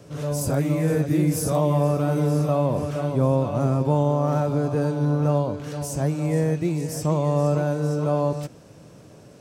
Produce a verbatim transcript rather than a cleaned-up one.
سيدي صار الله يا أبا عبد الله، سيدي صار الله.